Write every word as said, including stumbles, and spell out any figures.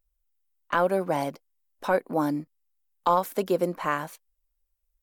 Outer Red, Part one, Off the Given Path,